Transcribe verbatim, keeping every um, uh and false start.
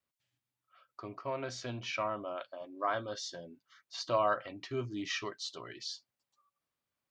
Konkona Sen Sharma and Raima Sen star in two of these short stories.